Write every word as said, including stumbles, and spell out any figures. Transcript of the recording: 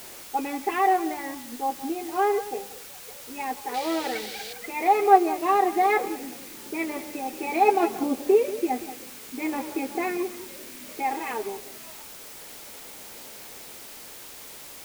Comenzaron en dos mil once y hasta ahora queremos llegar ya de los que queremos justicia, de los que están cerrados.